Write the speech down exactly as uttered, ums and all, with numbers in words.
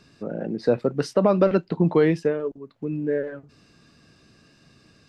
نسافر، بس طبعا بلد تكون كويسة وتكون